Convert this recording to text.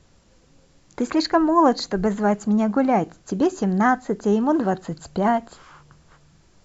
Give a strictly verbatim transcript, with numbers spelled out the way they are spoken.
ты слишком молод чтобы звать меня гулять тебе семнадцать а ему двадцать пять